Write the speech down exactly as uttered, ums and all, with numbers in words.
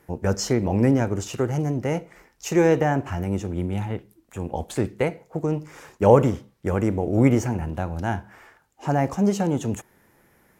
뭐 며칠 먹는 약으로 치료를 했는데 치료에 대한 반응이 좀 미미할 좀 없을 때, 혹은 열이 열이 뭐 오 일 이상 난다거나 하나의 컨디션이 좀